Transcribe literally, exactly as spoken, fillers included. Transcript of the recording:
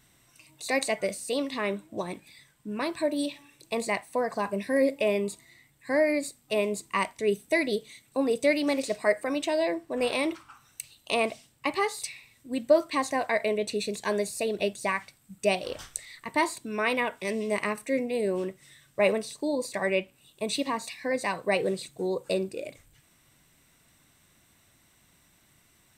starts at the same time, one. My party ends at four o'clock and hers ends, hers ends at three thirty, only thirty minutes apart from each other when they end. And I passed, we both passed out our invitations on the same exact day. I passed mine out in the afternoon, right when school started, and she passed hers out right when school ended.